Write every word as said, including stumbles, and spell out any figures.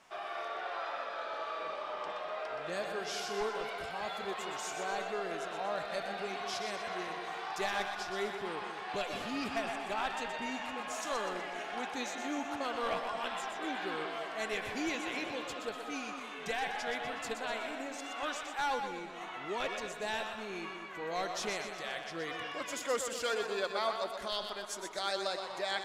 Never short of confidence or swagger is our heavyweight champion, Dak Draper, but he has got to be concerned with this newcomer, Hans Kruger, and if he is able to defeat Dak Draper tonight in his first outing, what does that mean for our champ, Dak Draper? Well, it just goes to show you the amount of confidence that a guy like Dak